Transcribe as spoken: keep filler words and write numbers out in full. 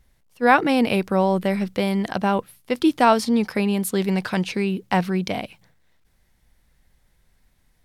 Throughout May and April, there have been about fifty thousand Ukrainians leaving the country every day.